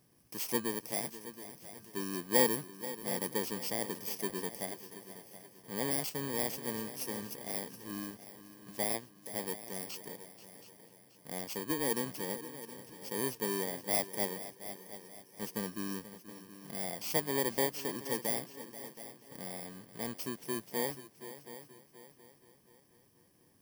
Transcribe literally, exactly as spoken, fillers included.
The stood of the test. The letter that it doesn't say that the stood of the test. And then asked him the rest of them since at who that had a test. Uh, so get right into it. So this is uh, that tether. It's going to be uh, seven little bits that into that. And then two, two, three.